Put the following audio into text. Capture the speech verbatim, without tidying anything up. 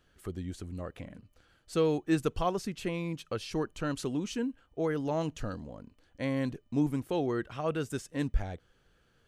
for the use of Narcan. So is the policy change a short-term solution or a long-term one? And moving forward, how does this impact